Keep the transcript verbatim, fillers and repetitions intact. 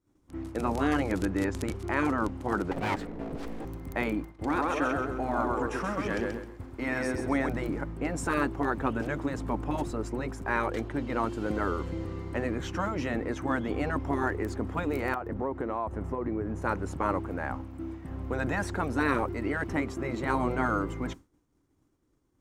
in the lining of the disc, the outer part of the disc. A rupture or protrusion is when the inside part called the nucleus pulposus leaks out and could get onto the nerve. And an extrusion is where the inner part is completely out and broken off and floating inside the spinal canal. When the disc comes out, it irritates these yellow nerves, which